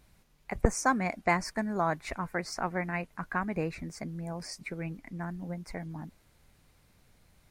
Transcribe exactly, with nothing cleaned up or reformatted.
At the summit, Bascon Lodge offers overnight accommodations and meals during non-winter months.